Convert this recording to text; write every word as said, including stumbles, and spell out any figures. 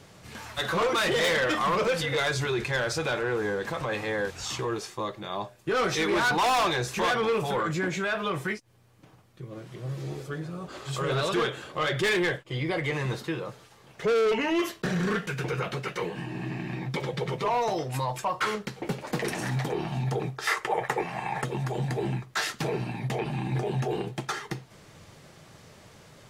I cut my hair. I don't know if you guys really care. I said that earlier. I cut my hair. It's short as fuck now. Yo, should it we was have, long as fuck before. Should we have a little freeze? Do you want to? Do you want a little freeze off? All right, let's do it. All right, get in here. Okay, you got to get in this too, though. Oh, motherfucker.